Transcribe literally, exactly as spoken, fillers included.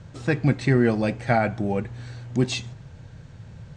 thick material like cardboard, which